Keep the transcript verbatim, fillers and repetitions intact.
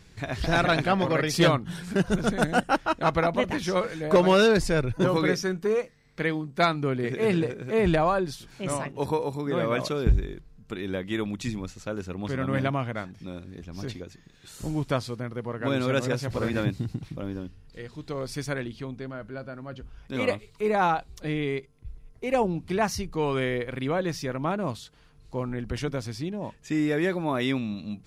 Ya arrancamos corrección. corrección. No, pero aparte yo... Le, Como le, debe ser. Lo ojo presenté que... preguntándole, ¿es, ¿es la Balso? No, ojo, ojo que no la Balso desde... La quiero muchísimo, esa sala es hermosa. Pero no también. Es la más grande. No, es la más sí. chica, sí. Un gustazo tenerte por acá. Bueno, gracias, gracias por para, mí también, para mí también. Eh, justo César eligió un tema de Plátano Macho. Era, era, eh, ¿Era un clásico de Rivales y Hermanos con el Peyote Asesino? Sí, había como ahí un,